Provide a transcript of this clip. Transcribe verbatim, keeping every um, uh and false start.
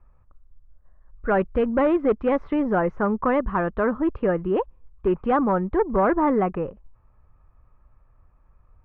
প্ৰত্যেকবাৰেই যেতিয়া শ্ৰী জয়শংকৰে ভাৰতৰ হৈ থিয় দিয়ে তেতিয়া মনটো বৰ ভাল লাগে।